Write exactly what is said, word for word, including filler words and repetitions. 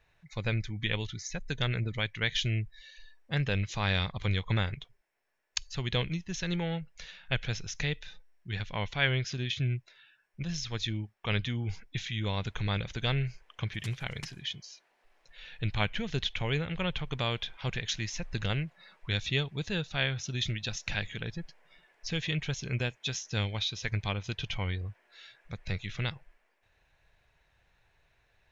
for them to be able to set the gun in the right direction and then fire upon your command. So we don't need this anymore. I press escape. We have our firing solution. This is what you're gonna do if you are the commander of the gun, computing firing solutions. In part two of the tutorial, I'm gonna talk about how to actually set the gun we have here with the fire solution we just calculated. So if you're interested in that, just uh, watch the second part of the tutorial. But thank you for now.